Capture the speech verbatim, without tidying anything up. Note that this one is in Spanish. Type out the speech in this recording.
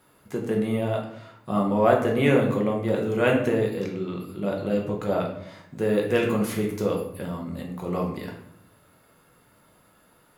tenía um, o ha tenido en Colombia durante el, la, la época de, del conflicto um, en Colombia.